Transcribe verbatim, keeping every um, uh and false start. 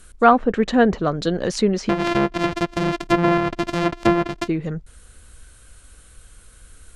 Ralph had returned to London as soon as he to him.